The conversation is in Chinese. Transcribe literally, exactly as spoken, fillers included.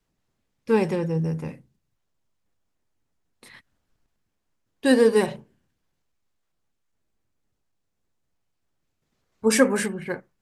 对对对对对对对对，不是不是不是，